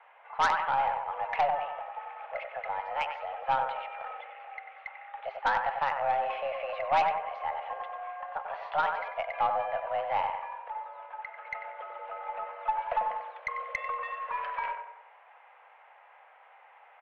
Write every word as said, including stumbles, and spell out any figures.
quite high up on a coping, which provides an excellent vantage point. Despite the fact we're only a few feet away from this elephant, I'm not the slightest bit bothered that we're there.